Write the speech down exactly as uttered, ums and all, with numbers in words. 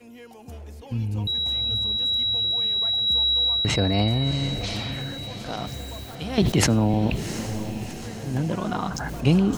ですよね。なんか エーアイ ってそのなんだろうな、言